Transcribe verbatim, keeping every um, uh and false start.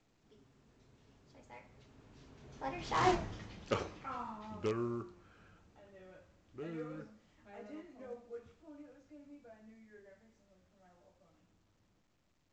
Should I start? Fluttershy. Oh. Durr. I knew it. Durr. I, knew it was, I didn't know which pony it was going to be, but I knew you were going to pick something for My Little Pony.